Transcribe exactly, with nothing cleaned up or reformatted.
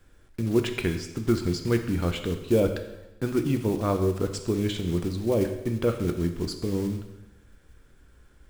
in which case the business might be hushed up yet, and the evil hour of explanation with his wife indefinitely postponed.